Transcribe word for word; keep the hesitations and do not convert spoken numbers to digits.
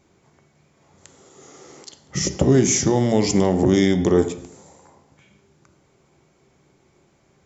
что еще можно выбрать